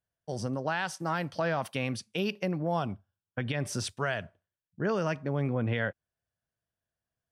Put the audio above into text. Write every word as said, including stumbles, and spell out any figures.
in the last nine playoff games, eight and one against the spread. Really like New England here.